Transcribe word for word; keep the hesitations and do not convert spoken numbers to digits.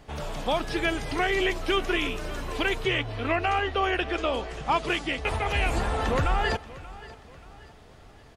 Portugal trailing two three. Free kick Ronaldo എടുക്കുന്നു. ആ free kick Ronaldo